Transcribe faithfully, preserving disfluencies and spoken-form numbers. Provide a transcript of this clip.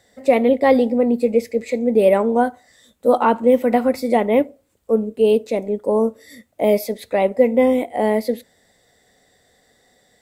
Channel का link मैं नीचे डिस्क्रिप्शन में दे रहा हूँ, तो आपने फटाफट से जाना है, उनके चैनल को सब्सक्राइब करना है।